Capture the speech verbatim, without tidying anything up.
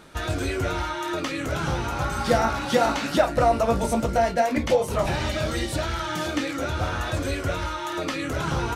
Я, я, я прям, давай боссом подай, дай мне поздрав.